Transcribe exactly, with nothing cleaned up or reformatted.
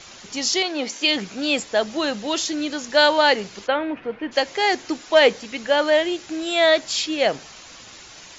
в течение всех дней с тобой больше не разговаривать, потому что ты такая тупая, тебе говорить не о чем.